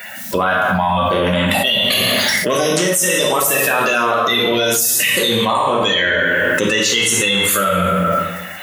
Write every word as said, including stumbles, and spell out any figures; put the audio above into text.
Black mama bear named Hank. Well, they did say that once they found out it was a mama bear, that they changed the name from